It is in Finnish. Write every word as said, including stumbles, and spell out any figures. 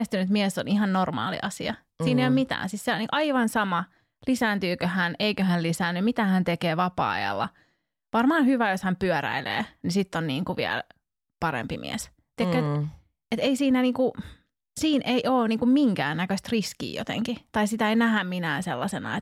Menestynyt mies on ihan normaali asia. Siinä mm. ei ole mitään. Siis se on aivan sama, lisääntyykö hän, eikö hän lisäänny, mitä hän tekee vapaa-ajalla. Varmaan hyvä, jos hän pyöräilee, niin sitten on niin kuin vielä parempi mies. Tiedätkö, mm. että et ei siinä niin kuin, siinä ei ole niin kuin minkäännäköistä riskiä jotenkin. Tai sitä ei nähdä minä sellaisena, että